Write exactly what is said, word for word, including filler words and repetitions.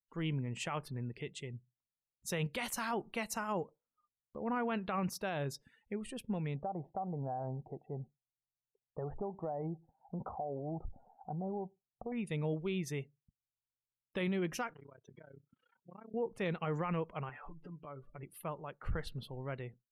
screaming and shouting in the kitchen, saying, "Get out, get out!" But when I went downstairs, it was just Mummy and Daddy standing there in the kitchen. They were still grey and cold, and they were breathing all wheezy. They knew exactly where to go. When I walked in, I ran up and I hugged them both, and it felt like Christmas already.